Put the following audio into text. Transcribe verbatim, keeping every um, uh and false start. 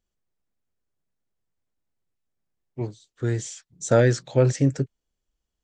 Uf, pues, ¿sabes cuál siento?